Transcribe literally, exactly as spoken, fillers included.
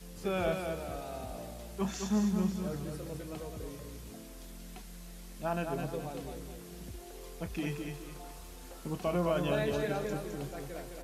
Já nevím. Taky. Nebo ta nová nějak.